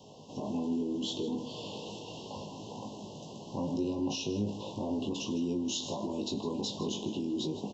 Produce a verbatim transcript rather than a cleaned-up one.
and used in like the M shape, and literally used that way to go in. I suppose you could use it